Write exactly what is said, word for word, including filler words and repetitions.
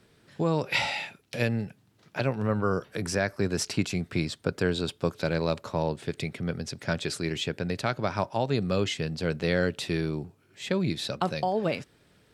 Well, and I don't remember exactly this teaching piece, but there's this book that I love called fifteen Commitments of Conscious Leadership, and they talk about how all the emotions are there to show you something. Of always.